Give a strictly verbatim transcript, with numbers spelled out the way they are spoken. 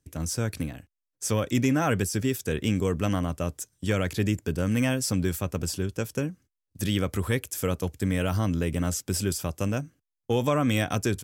ansökningar. Så i dina arbetsuppgifter ingår bland annat att göra kreditbedömningar som du fattar beslut efter, driva projekt för att optimera handläggarnas beslutsfattande och vara med att ut-